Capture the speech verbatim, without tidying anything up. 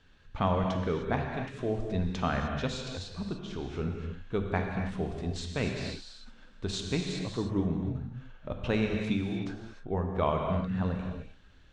Power to go back and forth in time, just as other children go back and forth in space. The space of a room, a playing field, or a garden alley.